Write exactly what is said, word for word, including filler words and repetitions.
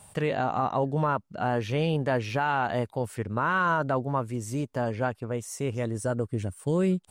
alguma agenda já é, confirmada, alguma visita já que vai ser realizada ou que já foi?